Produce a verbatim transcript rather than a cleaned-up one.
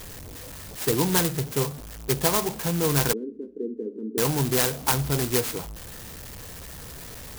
Según manifestó, estaba buscando una revancha frente al campeón mundial Anthony Joshua.